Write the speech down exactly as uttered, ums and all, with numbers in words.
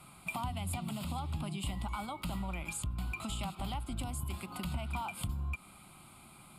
five and seven o'clock position to unlock the motors. Push up the left joystick to take off.